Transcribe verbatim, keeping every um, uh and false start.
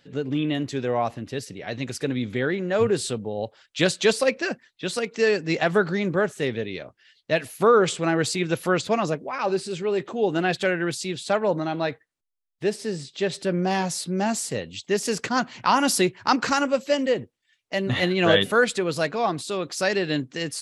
that lean into their authenticity. I think it's going to be very noticeable, just, just like the, just like the, the evergreen birthday video. At first, when I received the first one, I was like, wow, this is really cool. Then I started to receive several, and then I'm like, this is just a mass message. This is kind of, honestly, I'm kind of offended. And, and, you know, right. At first it was like, oh, I'm so excited. And it's,